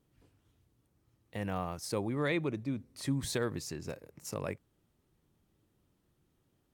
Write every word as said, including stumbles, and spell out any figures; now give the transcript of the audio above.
And uh, so we were able to do two services. So like